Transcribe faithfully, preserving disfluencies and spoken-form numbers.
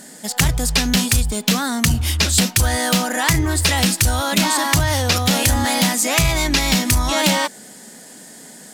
Las cartas que me hiciste tú a mí, no se puede borrar nuestra historia. No se puede borrar. Porque yo me las sé de memoria. Yeah.